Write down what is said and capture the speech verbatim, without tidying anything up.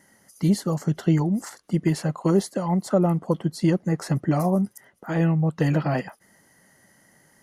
Dies war für Triumph die bisher größte Anzahl an produzierten Exemplaren bei einer Modellreihe.